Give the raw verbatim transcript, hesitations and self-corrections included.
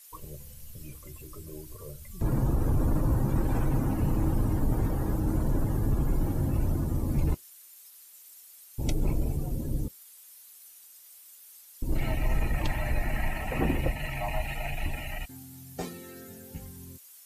Дискотека до утра.